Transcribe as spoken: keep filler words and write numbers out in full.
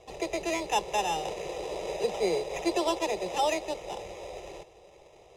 つけてくれんかったらうち突き飛ばされて倒れちゃった。